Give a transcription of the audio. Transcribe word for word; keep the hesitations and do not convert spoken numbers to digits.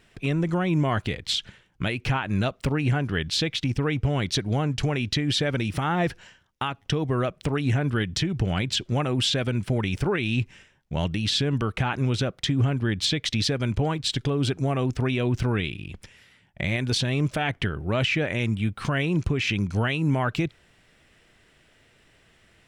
in the grain markets. May cotton up three hundred sixty-three points at one twenty-two seventy-five. October up three hundred two points, one oh seven forty-three. While December cotton was up two hundred sixty-seven points to close at one oh three oh three. And the same factor, Russia and Ukraine pushing grain market